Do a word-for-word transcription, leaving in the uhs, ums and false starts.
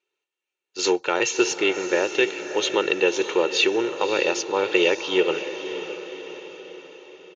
So geistesgegenwärtig muss man in der Situation aber erstmal reagieren.